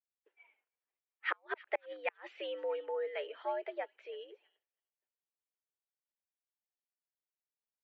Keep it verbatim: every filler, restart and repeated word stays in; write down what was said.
巧合地也是妹妹離開的日子。